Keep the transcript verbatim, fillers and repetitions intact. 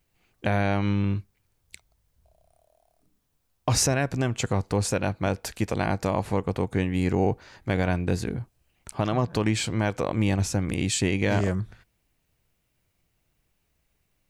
Um, a szerep nem csak attól szerep, mert kitalálta a forgatókönyvíró meg a rendező, hanem attól is, mert milyen a személyisége. Igen.